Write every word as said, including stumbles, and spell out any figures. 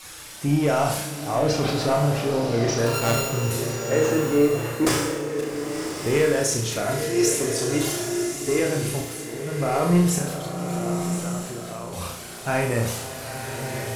die ja auch zur Zusammenführung der gesamten F N G D L S entstanden ist und somit deren Funktionen wahrnimmt, dafür auch eine